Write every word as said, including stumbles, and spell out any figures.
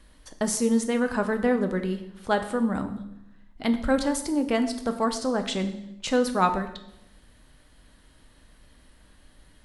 as soon as they recovered their liberty, fled from Rome, and protesting against the forced election, chose Robert,